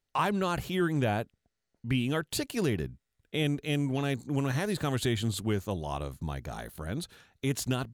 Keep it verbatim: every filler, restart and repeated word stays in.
I'm not hearing that being articulated. And and when I when I have these conversations with a lot of my guy friends, it's not